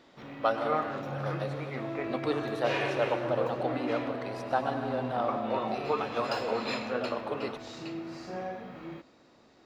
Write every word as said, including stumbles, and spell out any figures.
Valga, no puedes utilizar ese arroz para una comida porque es tan almidonado que malogra la comida, el arroz con leche.